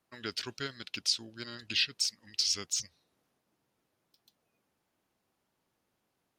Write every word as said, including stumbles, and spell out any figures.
der Truppe mit gezogenen Geschützen umzusetzen.